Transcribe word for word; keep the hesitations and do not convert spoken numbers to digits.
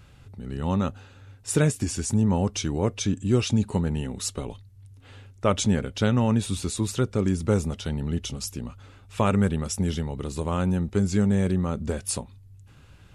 miliona, sresti se s njima oči u oči još nikome nije uspelo. Tačnije rečeno, oni su se susretali s beznačajnim ličnostima, farmerima s nižim obrazovanjem, penzionerima, decom.